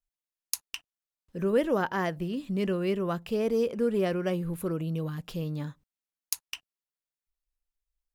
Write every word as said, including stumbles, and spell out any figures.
Rũũĩ rwa Athi nĩ rũũĩ rwa kerĩ rũrĩa rũraihu bũrũri-inĩ wa Kenya.